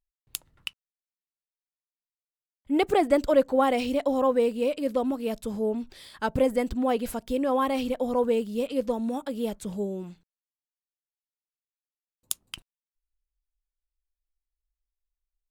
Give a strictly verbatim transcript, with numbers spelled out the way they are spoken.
Ni president uriku warehire uhoro wegie githomo gia tuhu. President Mwai Kibaki niwe warehire uhoro wegie githomo gia tuhu.